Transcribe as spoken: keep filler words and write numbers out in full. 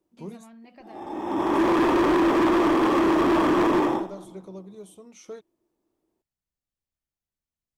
Ne Turizm zaman ne kadar ne kadar süre kalabiliyorsun? Şöyle